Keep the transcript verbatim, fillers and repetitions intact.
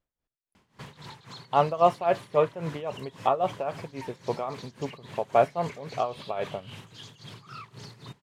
Andererseits sollten wir mit aller Stärke dieses Programm in Zukunft verbessern und ausweiten.